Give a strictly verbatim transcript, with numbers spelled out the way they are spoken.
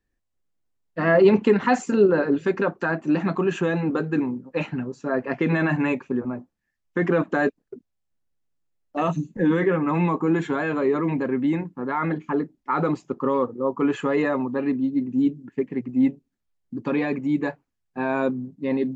آه، يمكن حاسس ال- الفكره بتاعت اللي احنا كل شويه نبدل احنا، بس اكن انا هناك في اليونايتد. الفكره بتاعت اه الفكره ان هم كل شويه يغيروا مدربين، فده عامل حاله عدم استقرار، اللي هو كل شويه مدرب يجي جديد بفكر جديد بطريقه جديده. آه يعني